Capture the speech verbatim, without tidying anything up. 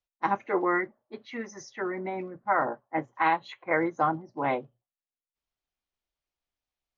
Afterward, it chooses to remain with her as Ash carries on his way.